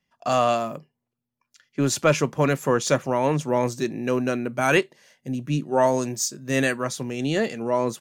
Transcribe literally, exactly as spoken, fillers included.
Uh, he was a special opponent for Seth Rollins. Rollins didn't know nothing about it, and he beat Rollins then at WrestleMania, and Rollins